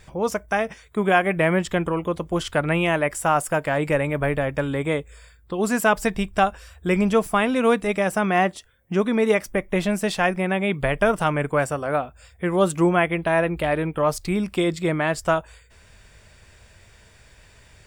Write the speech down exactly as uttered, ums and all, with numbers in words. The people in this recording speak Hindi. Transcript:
हो सकता है क्योंकि आगे डैमेज कंट्रोल को तो पुश करना ही है, अलेक्सा आस्का क्या ही करेंगे भाई टाइटल लेके, तो उस हिसाब से ठीक था। लेकिन जो फाइनली रोहित एक ऐसा मैच जो कि मेरी एक्सपेक्टेशन से शायद कहीं ना कहीं बेटर था, मेरे को ऐसा लगा, it was Drew McIntyre and carrion cross steel cage के मैच था।